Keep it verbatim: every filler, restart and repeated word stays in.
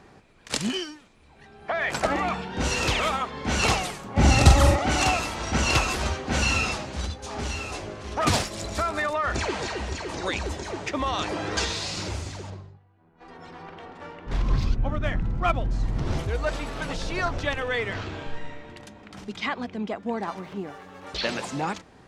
Hey! Rebel, sound the alert! Great. Come on! Over there! Rebels! They're looking for the shield generator! We can't let them get word out we're here. Then let's not